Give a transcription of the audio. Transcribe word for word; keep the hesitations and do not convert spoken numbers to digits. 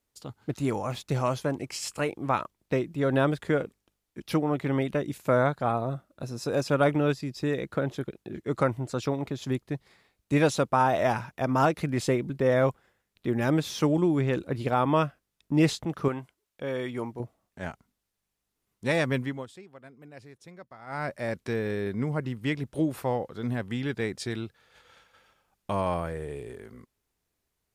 Men det, er jo også, det har også været en ekstrem varm dag. De har jo nærmest kørt to hundrede kilometer i fyrre grader. Altså, så altså, er der ikke noget at sige til, at koncentrationen kan svigte. Det, der så bare er, er meget kritisabelt, det er jo, det er jo nærmest solouheld, og de rammer næsten kun øh, Jumbo. Ja. Ja, ja, men vi må se, hvordan... Men altså, jeg tænker bare, at øh, nu har de virkelig brug for den her hviledag til at, øh,